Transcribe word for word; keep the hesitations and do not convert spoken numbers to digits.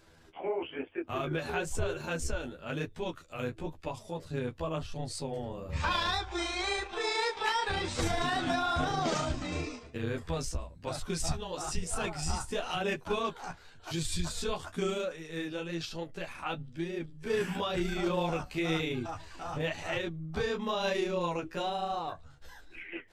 Ah mais Hassan, Hassan, à l'époque, à l'époque par contre il n'y avait pas la chanson. Euh... Il n'y avait pas ça. Parce que sinon, si ça existait à l'époque, je suis sûr qu'il allait chanter Habibi Mallorca. Habibi Mallorca.